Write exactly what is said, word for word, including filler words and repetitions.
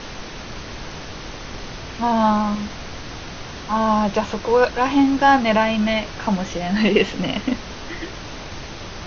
ああ、ああ、じゃあそこら辺が狙い目かもしれないですね。